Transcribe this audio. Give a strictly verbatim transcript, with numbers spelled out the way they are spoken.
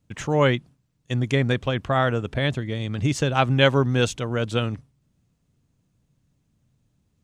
Detroit in the game they played prior to the Panther game, and he said, I've never missed a red zone